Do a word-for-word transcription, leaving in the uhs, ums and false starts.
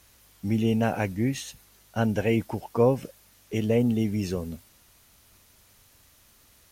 Milena Agus, Andrei Kourkov, Elaine Levison.